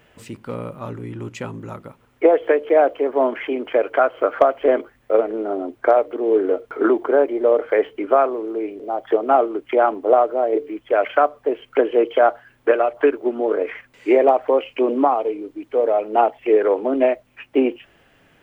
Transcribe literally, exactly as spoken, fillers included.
fiică a lui Lucian Blaga. Este ceea ce vom și încerca să facem în cadrul lucrărilor Festivalului Național Lucian Blaga, ediția șaptesprezecea de la Târgu Mureș. El a fost un mare iubitor al nației române, știți,